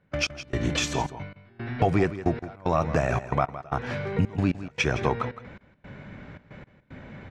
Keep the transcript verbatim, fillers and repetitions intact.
dedičstvo. Poviedku Karola D. Horváta Nový začiatok.